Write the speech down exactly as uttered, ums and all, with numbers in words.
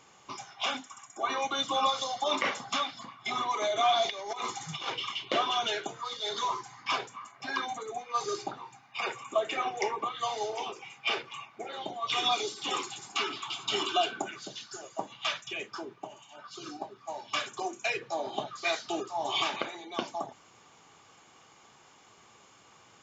Why your bitch so like so funny? You know that I had to run. Come on and put it in. Get over the woman like a like Campbell or back on the run. We don't want to like a like this. Okay, cool. So the one, uh, go eight, uh, bad boy, uh, hanging out, uh.